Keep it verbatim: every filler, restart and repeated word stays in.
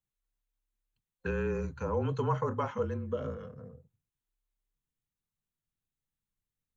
آه، كان هو متمحور بقى حوالين بقى